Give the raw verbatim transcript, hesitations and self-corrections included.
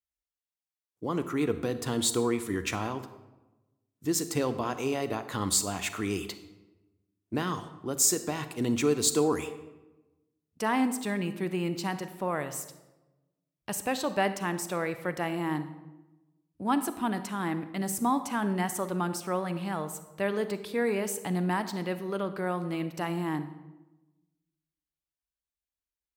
Want to create a bedtime story for your child? Visit talebot A I dot com slash create. Now, let's sit back and enjoy the story. Diane's Journey Through the Enchanted Forest. A special bedtime story for Diane. Once upon a time, in a small town nestled amongst rolling hills, there lived a curious and imaginative little girl named Diane.